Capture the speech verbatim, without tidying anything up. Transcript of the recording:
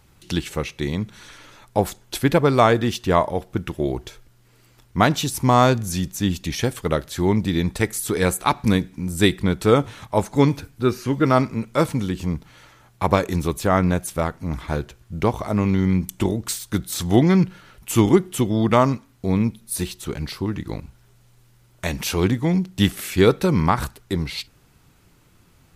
verstehen, auf Twitter beleidigt, ja auch bedroht. Manches Mal sieht sich die Chefredaktion, die den Text zuerst absegnete, aufgrund des sogenannten öffentlichen, aber in sozialen Netzwerken halt doch anonymen Drucks gezwungen, zurückzurudern und sich zur Entschuldigung. Entschuldigung? Die vierte Macht im Staat?